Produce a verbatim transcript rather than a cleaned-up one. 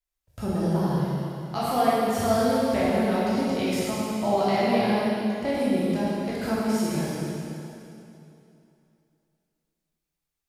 på madvarerne. Og Frederik den tredje bander nok lidt ekstra over almagerne, da de nægter at komme i sikkerhed.